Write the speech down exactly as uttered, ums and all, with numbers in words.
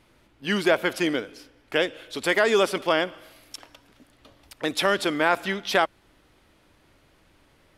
Use that fifteen minutes, okay? So take out your lesson plan and turn to Matthew chapter